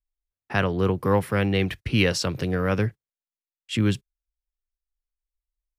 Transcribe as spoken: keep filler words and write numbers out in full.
Had a little girlfriend named Pia something or other. She was